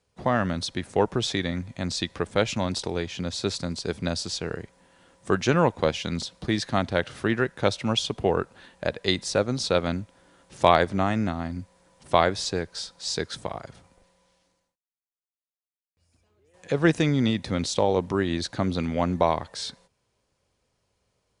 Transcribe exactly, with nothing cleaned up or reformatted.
Requirements before proceeding and seek professional installation assistance if necessary. For general questions, please contact Friedrich Customer Support at eight seven seven, five nine nine, five six six five. Everything you need to install a Breeze comes in one box.